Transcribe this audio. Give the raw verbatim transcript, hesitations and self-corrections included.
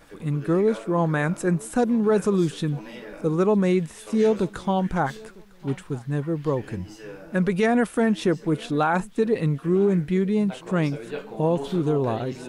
In girlish romance and sudden resolution, the little maid sealed a compact which was never broken, and began a friendship which lasted and grew in beauty and strength all through their lives.